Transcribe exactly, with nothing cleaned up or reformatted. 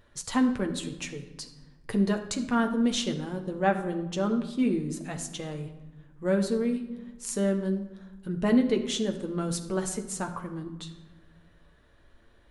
Temperance retreat, conducted by the missioner, the Reverend John Hughes, S J Rosary, sermon, and benediction of the Most Blessed Sacrament.